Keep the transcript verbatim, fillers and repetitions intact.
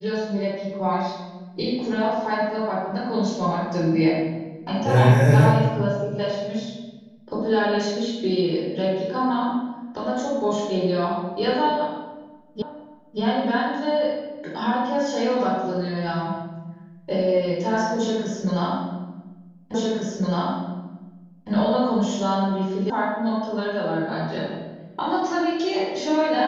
biliyorsun bir replik var. İlk kural Fight Club hakkında konuşmamaktır diye. Hani tamam gayet klasikleşmiş, popülerleşmiş bir replik ama bana çok boş geliyor. Ya da yani bence herkes şeye odaklanıyor ya. e, ters köşe kısmına, köşe kısmına. Hani ona konuşulan bir film farklı noktaları da var bence. Ama tabii ki şöyle